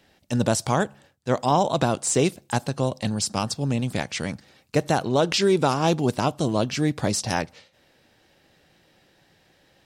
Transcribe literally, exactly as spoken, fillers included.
And the best part? They're all about safe, ethical, and responsible manufacturing. Get that luxury vibe without the luxury price tag.